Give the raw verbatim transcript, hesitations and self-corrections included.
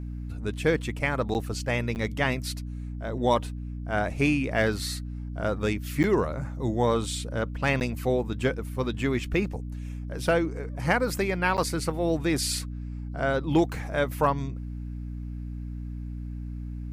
the church accountable for standing against uh, what uh, he, as uh, the Führer, was uh, planning for the for the Jewish people. So, how does the analysis of all this uh, look uh, from